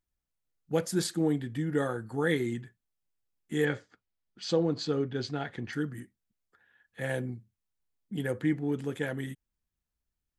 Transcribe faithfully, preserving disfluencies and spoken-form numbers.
what's this going to do to our grade if so-and-so does not contribute? And, you know, people would look at me,